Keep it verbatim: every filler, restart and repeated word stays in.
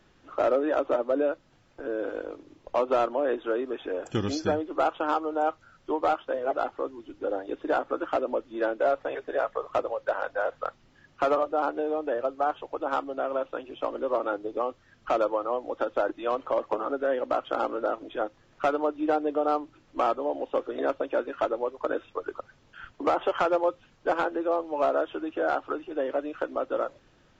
قراری از اول آذر ماه اجرایی بشه. درسته. این زمین تو بخش حمل و نقل دو بخش دقیقاً افراد وجود دارن، یه سری افراد خدمات گیرنده هستن، یه سری افراد خدمات دهنده هستن. خدمات دهندگان دقیقاً بخش خود حمل و نقل هستن که شامل رانندگان، خلبانان، متصدیان، کارکنان دقیقاً بخش حمل و نقل میشن. خدمات گیرندگان هم مردم و مسافرین هستن که از این خدمات میخوان استفاده کنن. بخش خدمات دهندگان مقرر شده که افرادی که دقیقاً این خدمت دارن